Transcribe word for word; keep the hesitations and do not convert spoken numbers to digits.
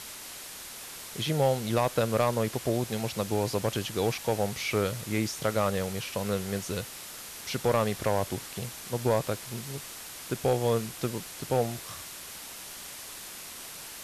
Zimą i latem, rano i po południu można było zobaczyć Gałążkową przy jej straganie umieszczonym między przyporami prałatówki. No była tak no, typowo, typ, typową